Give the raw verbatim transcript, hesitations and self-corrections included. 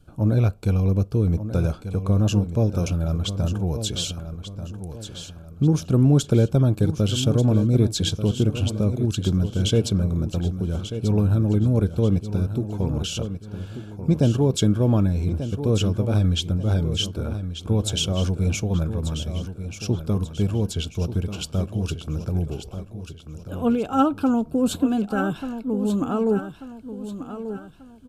on eläkkeellä oleva toimittaja, joka on asunut valtaosan elämästään Ruotsissa. Nordström muistelee tämänkertaisessa Romano Miritsissä tuhatyhdeksänsataakuusikymmentä- ja seitsemänkymmentälukuja, jolloin hän oli nuori toimittaja Tukholmassa. Miten Ruotsin romaneihin ja toisaalta vähemmistön vähemmistöön, Ruotsissa asuvien Suomen romaneihin, suhtauduttiin Ruotsissa tuhatyhdeksänsataakuusikymmentäluvulla? Oli alkanut kuusikymmentäluvun alussa.